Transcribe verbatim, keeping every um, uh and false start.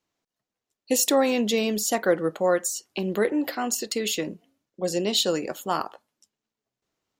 Historian James Seccard reports, In Britain Constitution was initially a flop.